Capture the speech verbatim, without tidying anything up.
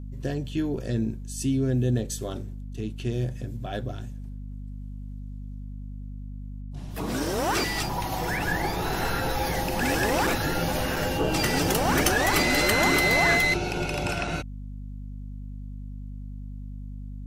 Thank you and see you in the next one. Take care and bye bye.